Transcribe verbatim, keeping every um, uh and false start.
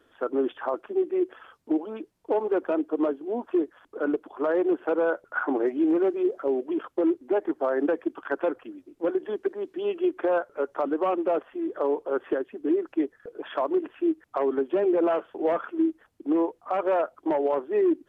سرنوشت حاکم دي وغي هم د کان په مجموع کې له پخلاینو سره همغږي نه لري او وغي خپل ګټې په آینده کې په خطر کې وي ولې دوی په دې پیږي چې طالبان داسي او سیاسي بهیر کې شامل شي او له جنگ لاس واخلي نو هغه موازی